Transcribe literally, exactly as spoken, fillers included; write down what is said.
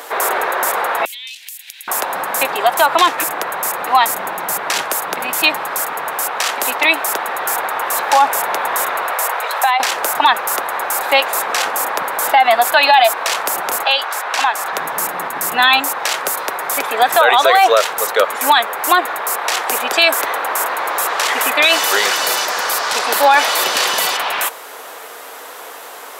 fifty, let's go, come on. fifty-one, fifty-two, fifty-three, fifty-four, fifty-five, come on. six, seven, let's go, you got it. eight, come on. nine, sixty, let's go, all the way. thirty seconds left, let's go. sixty-one, come on. sixty-two, sixty-three, sixty-four,